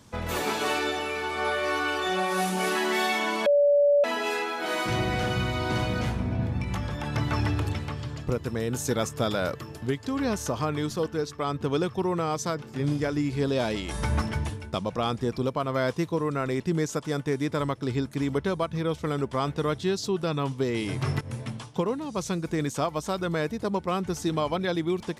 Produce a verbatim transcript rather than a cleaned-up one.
ප්‍රථමයෙන් සිරස්තල වික්ටෝරියා සහ New south Wales ප්‍රාන්තවල corona ආසාදිතයින් යලි ඉහළයි. තම ප්‍රාන්තය තුළ පනවා ඇති කොරෝනා නීති මේ සතියන්තයේදී තරමක් ලිහිල් කිරීමට බටහිර ඔස්ට්‍රේලියානු ප්‍රාන්ත රාජ්‍ය සූදානම් වෙයි. කොරෝනා වසංගතය නිසා වසාදම ඇති තම ප්‍රාන්ත සීමාවන් යලි විවෘත